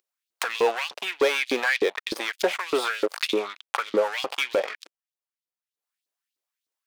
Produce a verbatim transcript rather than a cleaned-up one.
The Milwaukee Wave United is the official reserve team for the Milwaukee Wave.